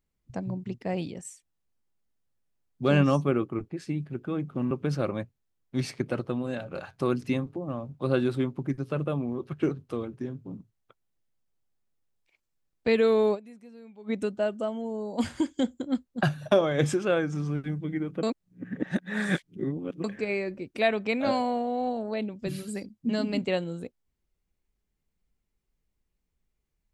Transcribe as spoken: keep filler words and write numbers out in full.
tan complicadillas. Bueno, no, Entonces, pero creo que sí, creo que voy con López Arme. Uy, es que tartamudear ah, todo el tiempo, ¿no? O sea, yo soy un poquito tartamudo, pero todo el tiempo. pero es que soy un poquito tartamudo. A veces, a veces soy un poquito tartamudo. Ok, ok, claro que Ah, no. Bueno, pues no sé. No, mentiras, no sé.